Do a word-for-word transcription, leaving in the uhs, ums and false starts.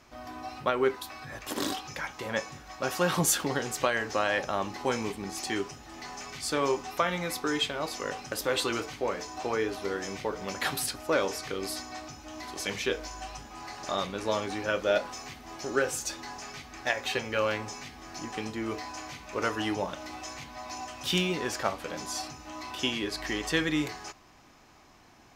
My whips, god damn it, my flails were inspired by um, poi movements too. So finding inspiration elsewhere, especially with poi. Poi is very important when it comes to flails because it's the same shit. Um, as long as you have that wrist action going, you can do whatever you want. Key is confidence. Key is creativity.